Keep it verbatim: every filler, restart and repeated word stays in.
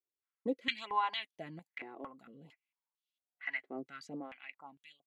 Nyt hän haluaa näyttää nokkeaa Olgalle. Hänet valtaa samaan aikaan pelko.